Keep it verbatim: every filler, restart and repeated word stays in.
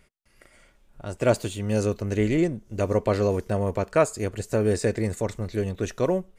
Здравствуйте, меня зовут Андрей Ильин. Добро пожаловать на мой подкаст. Я представляю сайт reinforcement learning точка ru.